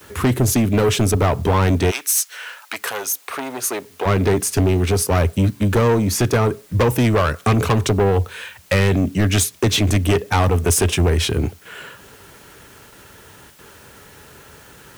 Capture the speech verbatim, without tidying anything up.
preconceived notions about blind dates, because previously blind dates to me were just like, you, you go, you sit down, both of you are uncomfortable, and you're just itching to get out of the situation.